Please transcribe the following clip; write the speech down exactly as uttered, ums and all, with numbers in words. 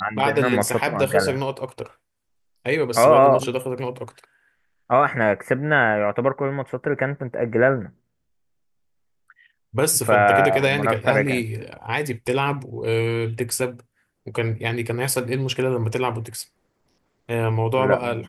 بعد عندنا ماتشات الانسحاب ده خسر مؤجلة. نقط اكتر. ايوه اه بس بعد اه الماتش ده خسر نقط اكتر. اه احنا كسبنا يعتبر كل الماتشات اللي كانت متأجلة لنا. بس فانت كده كده يعني كان فالمنافسة رجعت. الاهلي عادي بتلعب وبتكسب. وكان يعني كان هيحصل ايه المشكله لما تلعب وتكسب؟ آه، موضوع لا، بقى